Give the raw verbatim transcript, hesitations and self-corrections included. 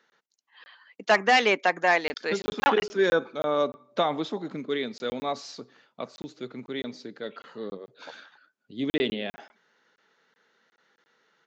и так далее, и так далее. То есть, это следствие, там высокая конкуренция, у нас отсутствие конкуренции как явление.